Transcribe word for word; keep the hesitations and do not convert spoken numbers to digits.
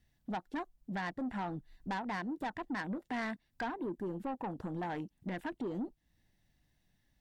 vật chất và tinh thần, bảo đảm cho cách mạng nước ta có điều kiện vô cùng thuận lợi để phát triển.